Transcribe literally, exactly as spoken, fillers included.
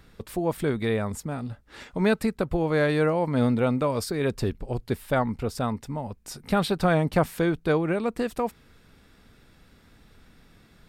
Två flugor i en smäll. Om jag tittar på vad jag gör av med under en dag så är det typ åttiofem procent mat. Kanske tar jag en kaffe ute och relativt ofta